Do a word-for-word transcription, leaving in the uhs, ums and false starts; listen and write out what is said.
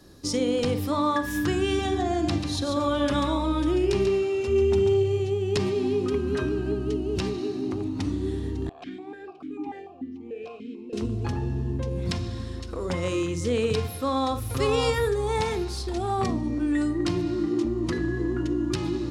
Say for feeling it so lonely. Crazy for feeling so